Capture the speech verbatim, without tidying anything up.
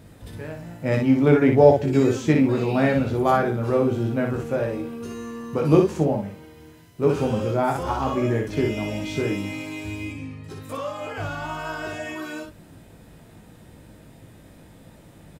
And you've literally walked into a city where the Lamb is the light and the roses never fade. But look for me. Look for me, because I'll be there too, and I want to see you.